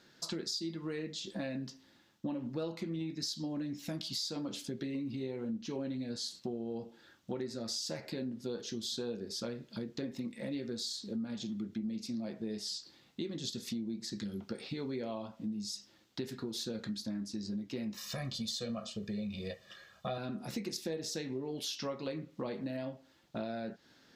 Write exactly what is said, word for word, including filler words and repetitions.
At Cedar Ridge, and want to welcome you this morning. Thank you so much for being here and joining us for what is our second virtual service. I, I don't think any of us imagined we'd be meeting like this even just a few weeks ago, but here we are in these difficult circumstances, and again, thank you so much for being here. Um, I think it's fair to say we're all struggling right now. Uh,